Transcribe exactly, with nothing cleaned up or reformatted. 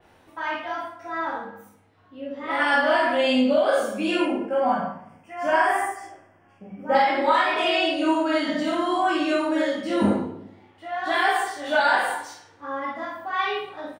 Spite of clouds, you have, have a rainbow's view. Come on. Trust, Trust that one day you will do, you will do. Trust, trust, trust are the five